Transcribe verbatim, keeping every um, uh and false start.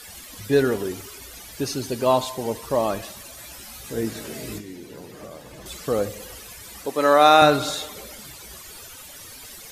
bitterly. This is the gospel of Christ. Praise God. Let's pray. Open our eyes